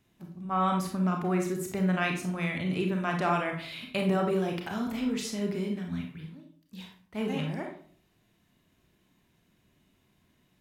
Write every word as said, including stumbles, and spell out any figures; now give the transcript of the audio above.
moms when my boys would spend the night somewhere, and even my daughter, and they'll be like, oh, they were so good. And I'm like, really? Yeah. They, they were?